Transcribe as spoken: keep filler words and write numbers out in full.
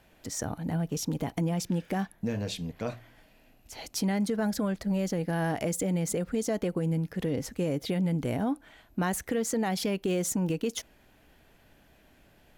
나와 계십니다. 안녕하십니까? 네, 안녕하십니까? 자, 지난주 방송을 통해 저희가 에스엔에스에 회자되고 있는 글을 소개해 드렸는데요. 마스크를 쓴 아시아계의 승객이